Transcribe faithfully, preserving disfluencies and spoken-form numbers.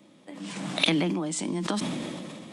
en lengua de señas. Entonces